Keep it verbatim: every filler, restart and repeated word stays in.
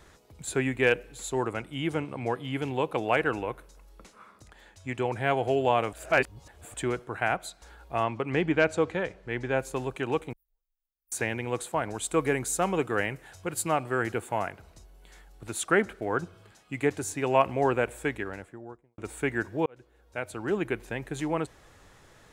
So you get sort of an even, a more even look, a lighter look. You don't have a whole lot of to it perhaps, um, but maybe that's okay. Maybe that's the look you're looking for. Sanding looks fine. We're still getting some of the grain, but it's not very defined. With the scraped board, you get to see a lot more of that figure, and if you're working with a figured wood, that's a really good thing because you want to